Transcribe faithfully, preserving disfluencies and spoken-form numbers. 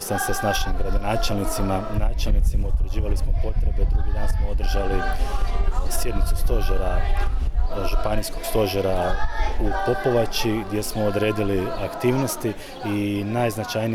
Sam se s našim gradonačelnicima, načelnicima, utvrđivali smo potrebe, drugi dan smo održali sjednicu stožera, županijskog stožera u Popovači gdje smo odredili aktivnosti i najznačajnije